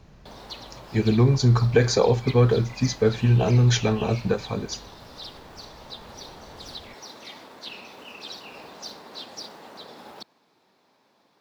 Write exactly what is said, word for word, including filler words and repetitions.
Ihre Lungen sind komplexer aufgebaut, als dies bei vielen anderen Schlangenarten der Fall ist.